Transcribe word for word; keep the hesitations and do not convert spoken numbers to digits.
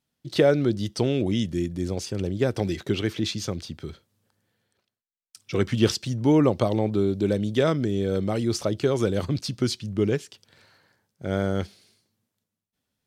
Kian, me dit-on, oui, des, des anciens de l'Amiga. Attendez, que je réfléchisse un petit peu. J'aurais pu dire Speedball en parlant de, de l'Amiga, mais euh, Mario Strikers a l'air un petit peu speedballesque. Euh...